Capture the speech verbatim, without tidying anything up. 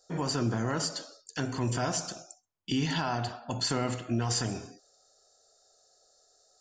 He was embarrassed and confessed he had observed nothing.